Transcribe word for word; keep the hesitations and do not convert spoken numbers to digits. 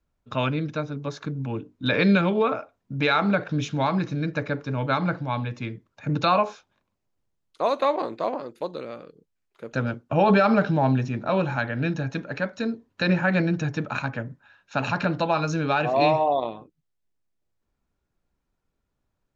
القوانين بتاعة الباسكت بول، لأن هو بيعاملك مش معاملة إن أنت كابتن، هو بيعاملك معاملتين. تحب تعرف؟ اه طبعا طبعا، اتفضل يا كابتن. تمام، هو بيعاملك معاملتين، أول حاجة إن أنت هتبقى كابتن، تاني حاجة إن أنت هتبقى حكم. فالحكم طبعا لازم يبقى عارف إيه. اه